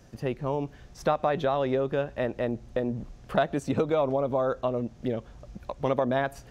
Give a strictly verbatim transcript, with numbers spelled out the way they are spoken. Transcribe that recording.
to take home, stop by Jolly Yoga and, and, and practice yoga on one of our, on a, you know, one of our mats.